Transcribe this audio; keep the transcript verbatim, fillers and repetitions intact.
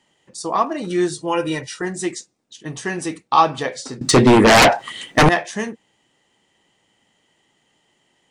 So I'm going to use one of the intrinsic intrinsic objects to, to do that, and that trend